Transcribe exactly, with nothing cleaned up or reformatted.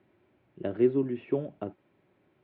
La résolution a